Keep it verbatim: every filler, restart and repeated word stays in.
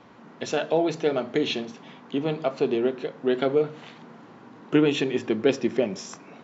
As I always tell my patients, even after they rec- recover, prevention is the best defense.